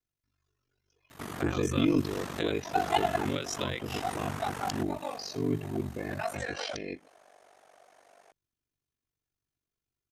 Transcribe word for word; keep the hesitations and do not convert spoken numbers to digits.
The build requested the was like the plastic wood, so it would bend into shape.